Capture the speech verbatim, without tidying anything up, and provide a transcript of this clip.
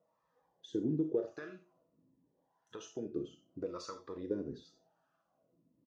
Segundo cuartel, dos puntos, de las autoridades.